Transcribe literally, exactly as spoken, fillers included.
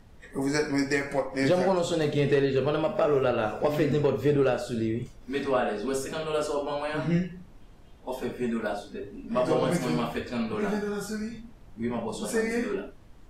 Vous êtes des potes. J'aime qu'on sonne qui est intelligent. Pendant ma parole là, là, on fait n'importe vingt dollars sur lui. Mets-toi à l'aise. Ouais, cinquante dollars sur le bon moyen. On fait vingt dollars sur lui. Ma bonne m'a fait trente dollars. vingt dollars sur lui? Oui, ma bonne soixante dollars.